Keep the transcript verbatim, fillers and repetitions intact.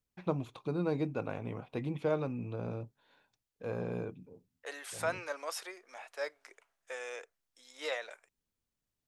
احنا مفتقدينها جدا، يعني محتاجين فعلا. آه، آه، يعني الفن المصري محتاج آه، يعلى.